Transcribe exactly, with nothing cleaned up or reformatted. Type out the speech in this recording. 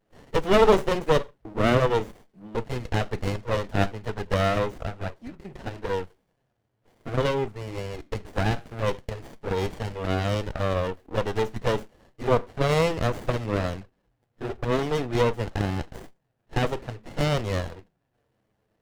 it's one of those things that while I was looking at the gameplay and talking to the devs, I'm like, you can kind of follow the exact like inspiration line of what it is, because you are playing as someone who only wields an axe, has a companion,